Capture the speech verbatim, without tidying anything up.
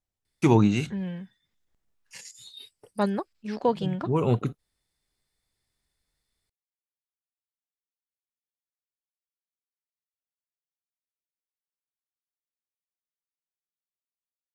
육억이지? 음, 맞나? 육억인가? 뭘, 어, 그,